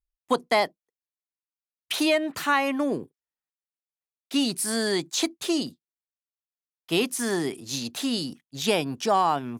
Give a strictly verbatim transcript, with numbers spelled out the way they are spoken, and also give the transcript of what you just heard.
不得。偏袒奴，既之七体，皆之一体，言讲